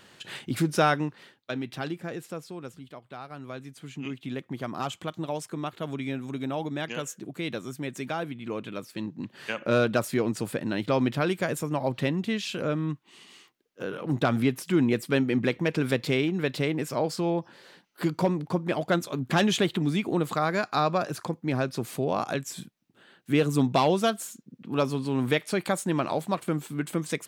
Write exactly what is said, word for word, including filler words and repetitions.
Ich würde sagen, bei Metallica ist das so. Das liegt auch daran, weil sie zwischendurch die Leck mich am Arschplatten rausgemacht haben, wo, die, wo du genau gemerkt ja. hast, okay, das ist mir jetzt egal, wie die Leute das finden, ja. äh, dass wir uns so verändern. Ich glaube, Metallica ist das noch authentisch ähm, äh, und dann wird's dünn. Jetzt, wenn im Black Metal Vertain, Vertain ist auch so, kommt, kommt mir auch ganz, keine schlechte Musik, ohne Frage, aber es kommt mir halt so vor, als wäre so ein Bausatz oder so, so ein Werkzeugkasten, den man aufmacht für, mit fünf, sechs